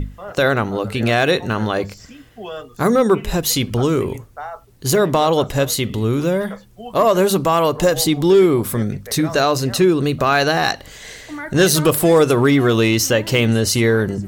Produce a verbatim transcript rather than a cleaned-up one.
there and I'm looking at it and I'm like, I remember Pepsi Blue. Is there a bottle of Pepsi Blue there? Oh, there's a bottle of Pepsi Blue from two thousand two. Let me buy that. And this is before the re-release that came this year, and